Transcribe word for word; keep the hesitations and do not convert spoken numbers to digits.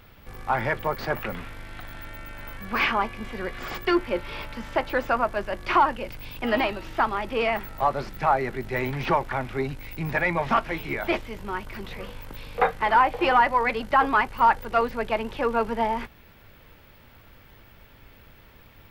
I have to accept them. Well, I consider it stupid to set yourself up as a target in the name of some idea. Others die every day in your country in the name of that idea. This is my country. And I feel I've already done my part for those who are getting killed over there.